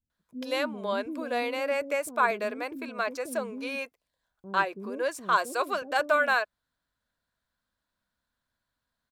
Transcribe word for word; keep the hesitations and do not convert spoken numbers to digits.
कितलें मनभुलयणें रे तें स्पायडरमॅन फिल्माचें संगीत. आयकूनच हांसो फुलता तोंडार.